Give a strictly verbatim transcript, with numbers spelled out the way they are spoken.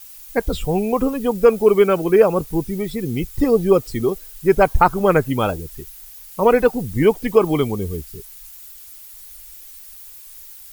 একটা সংগঠনে যোগদান করবে না বলে আমার প্রতিবেশীর মিথ্যে অজুহাত ছিল যে তার ঠাকুমা নাকি মারা গেছে। আমার এটা খুব বিরক্তিকর বলে মনে হয়েছে।